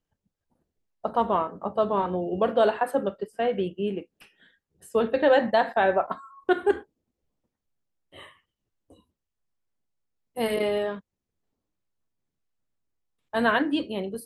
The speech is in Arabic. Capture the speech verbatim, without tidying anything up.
اه طبعا، اه طبعا، وبرضه على حسب ما بتدفعي بيجيلك. بس هو الفكرة بقى الدفع بقى. آه، انا عندي يعني،